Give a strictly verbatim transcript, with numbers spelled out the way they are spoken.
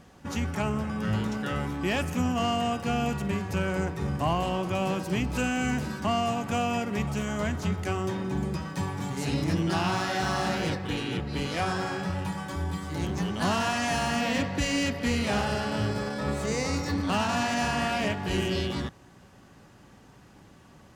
Jetzt all God's meter, all God's meter, all God's meter when she comes. Singing aye aye yippee yippee aye, singing aye aye yippee yippee aye, singing aye aye yippee.